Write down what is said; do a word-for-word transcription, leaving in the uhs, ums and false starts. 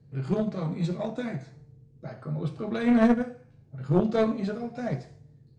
De grondtoon is er altijd. Wij kunnen wel eens problemen hebben, maar de grondtoon is er altijd.